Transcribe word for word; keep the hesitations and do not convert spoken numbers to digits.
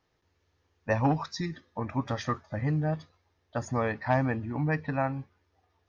Wer hochzieht und Rutter schluckt verhindert, dass neue Keime in die Umwelt gelangen.